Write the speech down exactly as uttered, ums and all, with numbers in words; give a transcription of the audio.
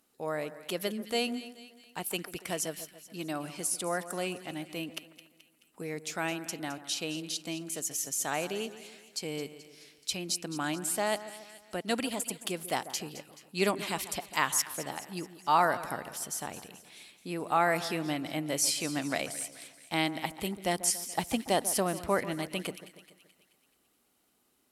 or a given thing. I think because of, you know, historically, and I think we're trying to now change things as a society to change the mindset, but nobody has to give that to you. You don't have to ask for that. You are a part of society. You are a human in this human race. And I think that's I think that's so important, and I think it